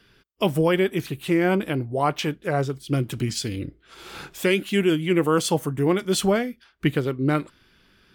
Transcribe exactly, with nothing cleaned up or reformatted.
avoid it if you can and watch it as it's meant to be seen. Thank you to Universal for doing it this way, because it meant